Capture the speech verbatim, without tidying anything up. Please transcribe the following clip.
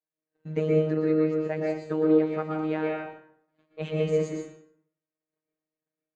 dentro de nuestra historia familiar. En ese